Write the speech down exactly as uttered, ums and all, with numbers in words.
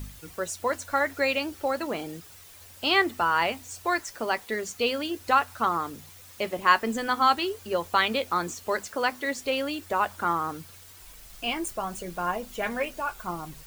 for sports card grading for the win, and by sports collectors daily dot com. If it happens in the hobby, you'll find it on sports collectors daily dot com. And sponsored by gem rate dot com.